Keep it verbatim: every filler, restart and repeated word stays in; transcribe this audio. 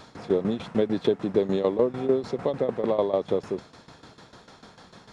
Medici epidemiologi se poate apela la această